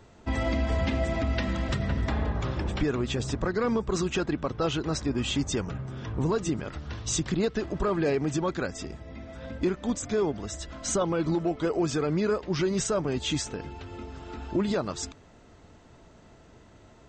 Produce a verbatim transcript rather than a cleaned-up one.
В первой части программы прозвучат репортажи на следующие темы. Владимир. Секреты управляемой демократии. Иркутская область. Самое глубокое озеро мира уже не самое чистое. Ульяновск.